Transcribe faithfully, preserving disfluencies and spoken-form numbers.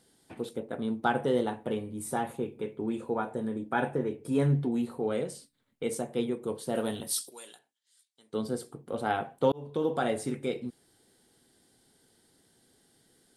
pues que también parte del aprendizaje que tu hijo va a tener y parte de quién tu hijo es, es aquello que observa en la escuela. Entonces, o sea, todo, todo para decir que